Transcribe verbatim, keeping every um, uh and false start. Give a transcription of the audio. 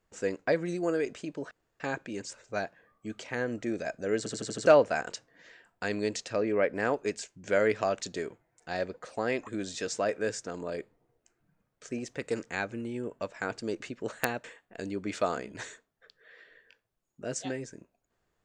thing. I really want to make people happy and stuff like that. You can do that. There is a sell that. I'm going to tell you right now, it's very hard to do. I have a client who's just like this, and I'm like, please pick an avenue of how to make people happy, and you'll be fine. That's yeah. amazing.